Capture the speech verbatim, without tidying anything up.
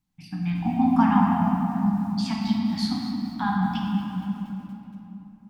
ですよね。ここからシャキッとそうあの